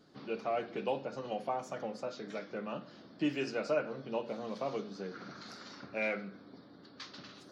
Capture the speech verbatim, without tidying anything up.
le travail que d'autres personnes vont faire sans qu'on le sache exactement. Puis vice-versa, la personne qu'une autre personne va faire va nous aider. Euh,